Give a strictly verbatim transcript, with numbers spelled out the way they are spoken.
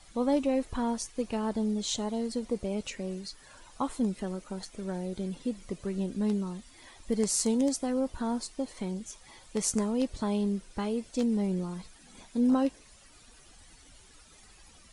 While they drove past the garden, the shadows of the bare trees often fell across the road and hid the brilliant moonlight, but as soon as they were past the fence, the snowy plain bathed in moonlight, and mo-